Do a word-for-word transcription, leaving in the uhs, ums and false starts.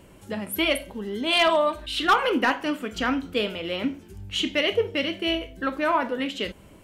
dansez cu Leo și la un moment dat îmi făceam temele și perete în perete locuiau adolescenți.